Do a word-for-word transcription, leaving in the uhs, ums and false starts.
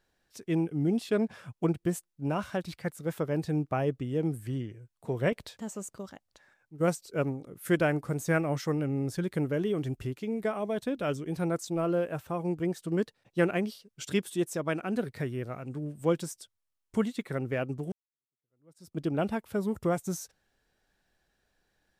in München und bist Nachhaltigkeitsreferentin bei B M W, korrekt? Das ist korrekt. Du hast ähm, für deinen Konzern auch schon im Silicon Valley und in Peking gearbeitet, also internationale Erfahrung bringst du mit. Ja, und eigentlich strebst du jetzt ja aber eine andere Karriere an. Du wolltest Politikerin werden, Berufspolitikerin. Du hast es mit dem Landtag versucht, du hast es